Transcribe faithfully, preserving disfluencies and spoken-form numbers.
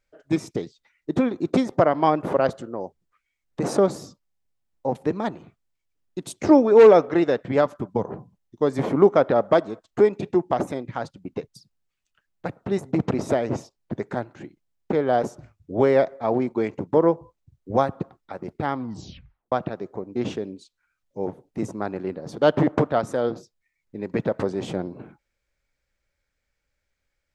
this stage, it, will, it is paramount for us to know the source of the money. It's true, we all agree that we have to borrow, because if you look at our budget, twenty-two percent has to be debt. But please be precise to the country. Tell us, where are we going to borrow? What are the terms? What are the conditions of these money lenders? So that we put ourselves in a better position